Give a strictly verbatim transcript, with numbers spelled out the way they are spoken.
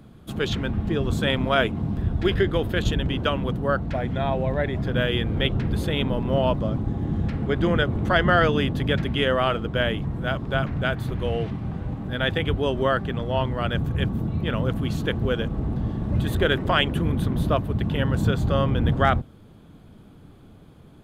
Fishermen feel the same way. We could go fishing and be done with work by now already today and make the same or more, but we're doing it primarily to get the gear out of the bay. That that that's the goal, and I think it will work in the long run if if you know if we stick with it. Just got to fine tune some stuff with the camera system and the graph.